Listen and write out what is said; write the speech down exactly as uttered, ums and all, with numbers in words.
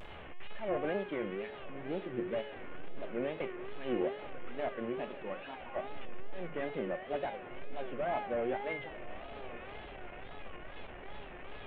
ถ้าเราไปเล่นเกมอย่างเงี้ยมันรู้สึกผิดเลยแบบมันยังติดมาอยู่อ่ะมันแบบเป็นนิสัยติดตัวถ้าแบบเล่นเกมถึงแบบเราอยากเราคิดว่าแบบเราอยากเล่น